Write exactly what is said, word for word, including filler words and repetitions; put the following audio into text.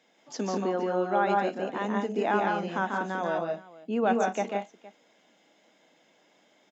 automobile will arrive at the end of the alley in half an hour. You are to get